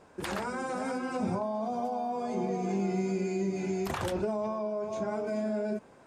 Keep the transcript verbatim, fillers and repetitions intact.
تنهایی خدا کمه